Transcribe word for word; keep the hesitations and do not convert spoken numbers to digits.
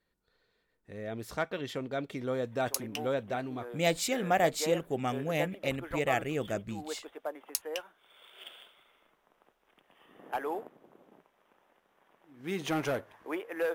המשחק הראשון גם כי לא ידעתי, לא ידענו מה... Miachiel mar achiel kuom ang'wen en piero ariyo gabich. Allô? Oui, Jean-Jacques. Oui, le